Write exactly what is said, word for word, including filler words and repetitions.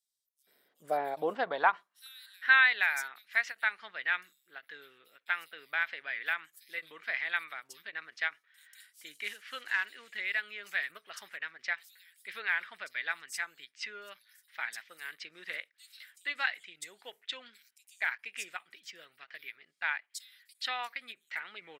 và bốn phẩy bảy mươi lăm. Hai là Fed sẽ tăng không phẩy năm, là từ tăng từ ba phẩy bảy mươi lăm lên bốn phẩy hai mươi lăm và bốn phẩy năm phần trăm. Thì cái phương án ưu thế đang nghiêng về mức là không phẩy năm phần trăm. Cái phương án không phẩy bảy mươi lăm phần trăm thì chưa phải là phương án chiếm ưu thế. Tuy vậy thì nếu gộp chung cả cái kỳ vọng thị trường vào thời điểm hiện tại cho cái nhịp tháng mười một